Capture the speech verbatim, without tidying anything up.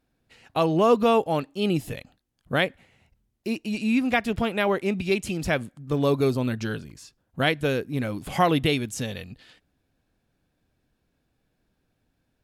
A logo on anything, right? You even got to a point now where N B A teams have the logos on their jerseys, right? The, you know, Harley Davidson and